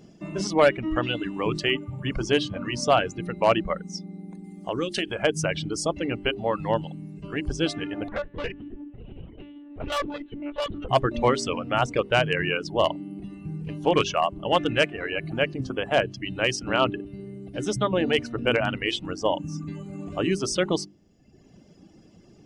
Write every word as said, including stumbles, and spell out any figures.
This is where I can permanently rotate, reposition, and resize different body parts. I'll rotate the head section to something a bit more normal, and reposition it in the correct place. Upper torso and mask out that area as well. In Photoshop, I want the neck area connecting to the head to be nice and rounded, as this normally makes for better animation results. I'll use the circle